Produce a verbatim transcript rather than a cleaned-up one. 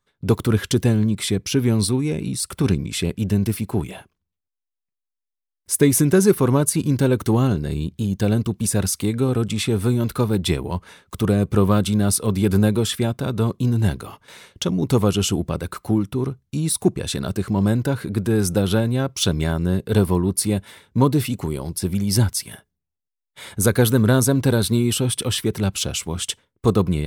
do których czytelnik się przywiązuje i z którymi się identyfikuje. Z tej syntezy formacji intelektualnej i talentu pisarskiego rodzi się wyjątkowe dzieło, które prowadzi nas od jednego świata do innego, czemu towarzyszy upadek kultur i skupia się na tych momentach, gdy zdarzenia, przemiany, rewolucje modyfikują cywilizację. Za każdym razem teraźniejszość oświetla przeszłość, podobnie